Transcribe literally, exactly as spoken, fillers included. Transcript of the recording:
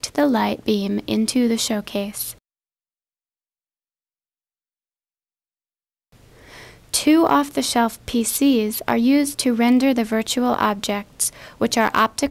the light beam into the showcase. Two off-the-shelf P Cs are used to render the virtual objects, which are optically